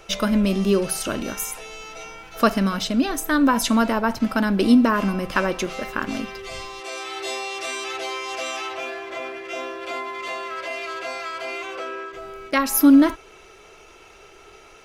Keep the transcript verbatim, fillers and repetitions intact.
دانشگاه ملی استرالیا است. فاطمه هاشمی هستم و از شما دعوت میکنم به این برنامه توجه بفرمایید. در سنت